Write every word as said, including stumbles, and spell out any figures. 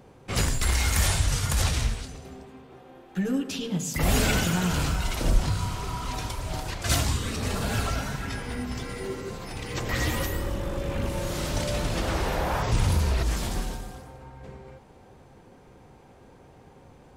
Blue team has slain the dragon.